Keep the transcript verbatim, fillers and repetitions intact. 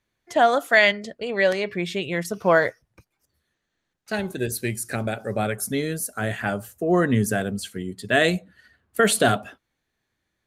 Tell a friend. We really appreciate your support. Time for this week's Combat Robotics News. I have four news items for you today. First up,